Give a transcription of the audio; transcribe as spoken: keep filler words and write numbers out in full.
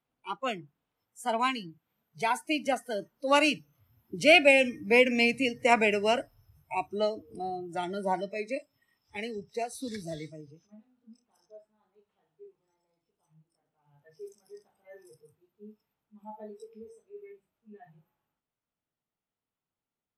आपण सर्वांनी जास्तीत जास्त त्वरित जे बेड बेड मिळतील त्या बेडवर आपलं जाणं झालं पाहिजे आणि उपचार सुरू झाले पाहिजे. महापालिकेतले सगळे बेड फुल आहेत.